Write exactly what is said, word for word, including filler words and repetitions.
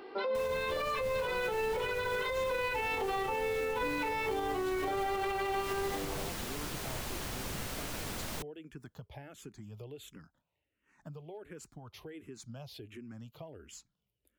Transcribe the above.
According to the capacity of the listener. And the Lord has portrayed his message in many colors.